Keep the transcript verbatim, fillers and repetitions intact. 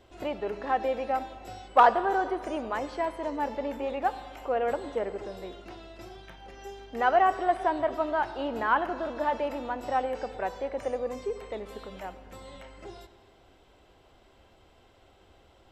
శ్రీ దుర్గాదేవిగా, పదవ రోజు శ్రీ మహిషాసురమర్దిని దేవిగా కొలవడం జరుగుతుంది. నవరాత్రుల సందర్భంగా ఈ నాలుగు దుర్గాదేవి మంత్రాల యొక్క ప్రత్యేకతల గురించి తెలుసుకుందాం.